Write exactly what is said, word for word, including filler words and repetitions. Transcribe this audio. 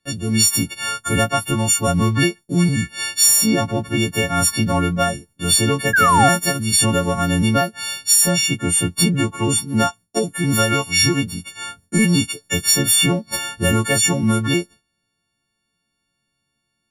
domestique, que l'appartement soit meublé ou nu. Si un propriétaire inscrit dans le bail de ses locataires l'interdiction d'avoir un animal, sachez que ce type de clause n'a aucune valeur juridique. Unique exception, la location meublée